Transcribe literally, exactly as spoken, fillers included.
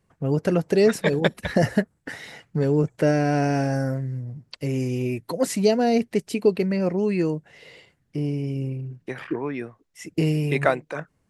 Me gustan los tres, me gusta, me gusta, mm, eh, ¿cómo se llama este chico que es medio rubio? Eh, Que es rubio. Sí, Que eh, canta.